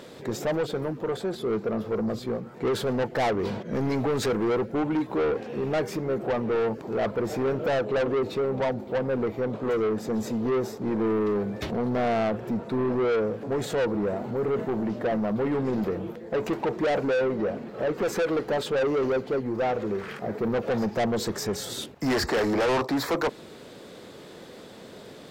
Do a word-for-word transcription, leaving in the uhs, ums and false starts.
que estamos en un proceso de transformación, que eso no cabe en ningún servidor público, y máxime cuando la presidenta Claudia Sheinbaum pone el ejemplo de sencillez y de una actitud muy sobria, muy republicana, muy humilde. Hay que copiarle a ella, hay que hacerle caso a ella y hay que ayudarle a que no cometamos excesos. Y es que Aguilar Ortiz fue capaz